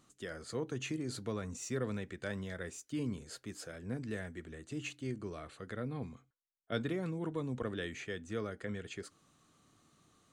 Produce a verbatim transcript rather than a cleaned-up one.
азота через сбалансированное питание растений специально для библиотечки глав агронома. Адриан Урбан, управляющий отдела коммерческого